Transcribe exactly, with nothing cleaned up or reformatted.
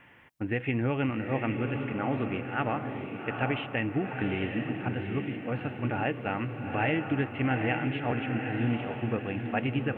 Und sehr vielen Hörerinnen und Hörern wird es genauso gehen. Aber jetzt habe ich dein Buch gelesen und fand es wirklich äußerst unterhaltsam, weil du das Thema sehr anschaulich und persönlich auch rüberbringst, weil dir dieser